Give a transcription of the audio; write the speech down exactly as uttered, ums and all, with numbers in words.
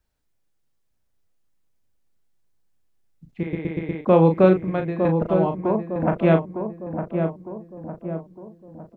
का विकल्प मैं दे देता हूँ आपको, ताकि आपको ताकि आपको ताकि आपको